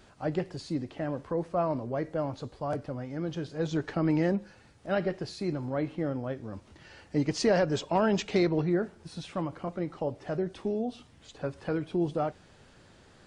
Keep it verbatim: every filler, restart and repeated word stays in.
I get to see the camera profile and the white balance applied to my images as they're coming in, and I get to see them right here in Lightroom. And you can see I have this orange cable here. This is from a company called Tether Tools, just have tether tools dot com.